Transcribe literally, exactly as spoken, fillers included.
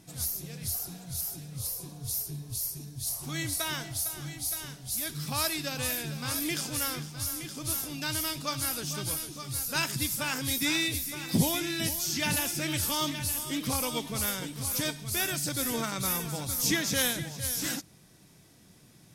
تو این بند یه کاری داره من میخونم، تو به خوندن من کار نداشته باش. وقتی فهمیدی کل جلسه میخوام این کارو بکنن که برسه به روح همه انواع. چیشه؟